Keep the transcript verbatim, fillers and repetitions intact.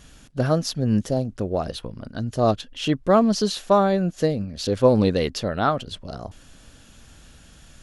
The huntsman thanked the wise woman, and thought, "She promises fine things, if only they turn out as well."